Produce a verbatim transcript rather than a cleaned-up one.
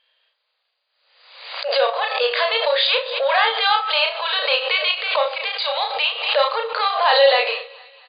যখন এখানে বসে উড়াল দেওয়া প্লেনগুলো দেখতে দেখতে কফিতে চুমুক দিই তখন খুব ভালো লাগে।